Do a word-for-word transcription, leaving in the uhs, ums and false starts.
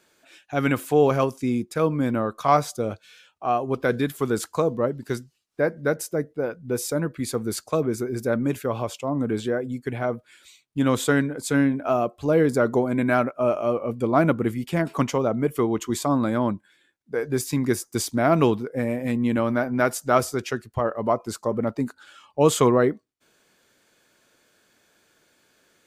having a full, healthy Tillman or Costa, uh, what that did for this club, right? Because that that's like the the centerpiece of this club is is that midfield, how strong it is. Yeah, you could have, you know, certain certain uh, players that go in and out uh, of the lineup, but if you can't control that midfield, which we saw in Leon, th- this team gets dismantled, and, and you know, and, that, and that's that's the tricky part about this club. And I think also, right,